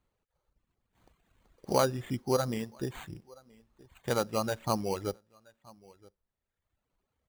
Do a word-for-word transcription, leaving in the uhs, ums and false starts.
Quasi sicuramente sì, che la zona è famosa